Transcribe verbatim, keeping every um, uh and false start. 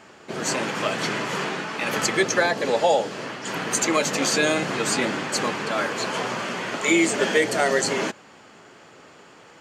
percent of the clutch. And if it's a good track, it'll hold. If it's too much too soon, you'll see them smoke the tires. These are the big timers.